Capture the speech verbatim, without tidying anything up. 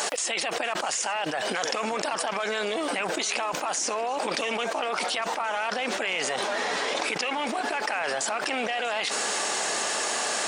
Sexta-feira passada, nós, todo mundo estava trabalhando, né, o fiscal passou, todo mundo falou que tinha parado a empresa, que todo mundo foi para casa, só que não deram o resto.